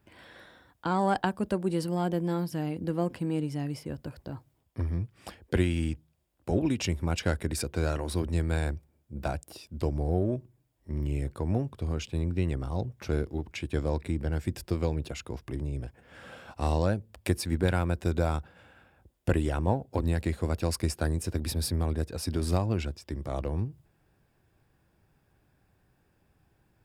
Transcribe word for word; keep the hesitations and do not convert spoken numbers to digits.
Ale ako to bude zvládať naozaj do veľkej miery závisí od tohto. Uh-huh. Pri pouličných mačkách, kedy sa teda rozhodneme dať domov niekomu, kto ho ešte nikdy nemal, čo je určite veľký benefit, to veľmi ťažko ovplyvníme. Ale keď si vyberáme teda priamo od nejakej chovateľskej stanice, tak by sme si mali dať asi dosť záležať tým pádom.